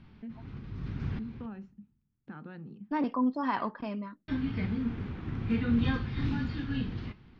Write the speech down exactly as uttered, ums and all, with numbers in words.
不好意思，打断你。那你工作还 OK 吗？